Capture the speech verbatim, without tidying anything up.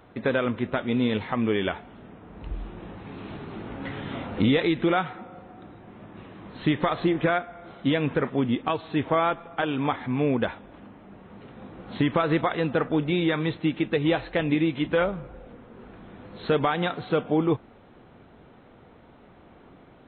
kita dalam kitab ini, alhamdulillah. Iaitulah sifat-sifat yang terpuji, as-sifat al-mahmudah. Sifat-sifat yang terpuji yang mesti kita hiaskan diri kita sebanyak sepuluh